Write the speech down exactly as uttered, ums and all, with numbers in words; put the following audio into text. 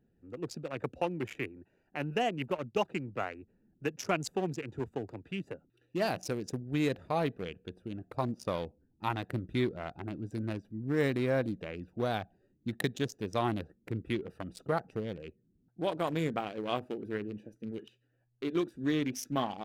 that looks a bit like a Pong machine. And then you've got a docking bay that transforms it into a full computer. Yeah, so it's a weird hybrid between a console and a computer. And it was in those really early days where you could just design a computer from scratch, really. What got me about it, what I thought was really interesting, which it looks really smart,